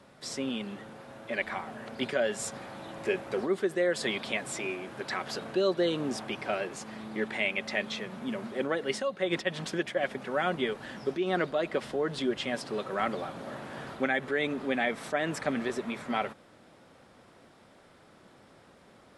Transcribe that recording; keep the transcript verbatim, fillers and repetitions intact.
seen in a car, because the, the roof is there so you can't see the tops of buildings, because you're paying attention, you know, and rightly so, paying attention to the traffic around you. But being on a bike affords you a chance to look around a lot more. When I bring, when I have friends come and visit me from out of